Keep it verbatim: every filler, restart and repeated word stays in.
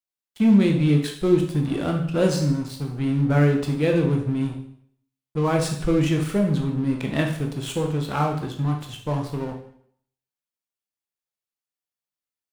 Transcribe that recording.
You may be exposed to the unpleasantness of being buried together with me, though I suppose your friends would make an effort to sort us out as much as possible.